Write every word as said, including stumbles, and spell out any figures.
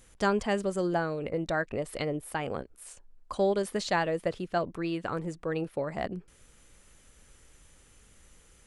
Dantes was alone in darkness and in silence, cold as the shadows that he felt breathe on his burning forehead.